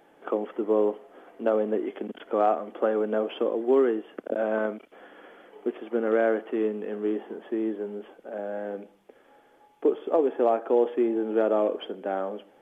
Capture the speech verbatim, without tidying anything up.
comfortable knowing that you can just go out and play with no sort of worries, um, which has been a rarity in, in recent seasons. Um, but obviously, like all seasons, we had our ups and downs.